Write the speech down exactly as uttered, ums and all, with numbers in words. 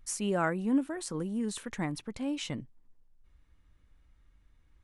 C are universally used for transportation.